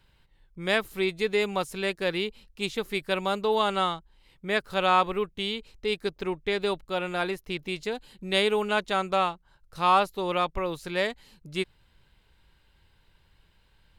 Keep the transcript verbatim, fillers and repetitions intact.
में फ्रिज्जै दे मसले करी किश फिकरमंद होआ ना आं; में खराब रुट्टी ते इक त्रुट्टे दे उपकरण आह्‌ली स्थिति च नेईं रौह्‌ना चांह्‌दा, खास तौरा पर उसलै जिसलै